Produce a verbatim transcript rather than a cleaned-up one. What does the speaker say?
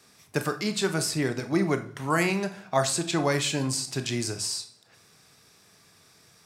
That for each of us here, that we would bring our situations to Jesus.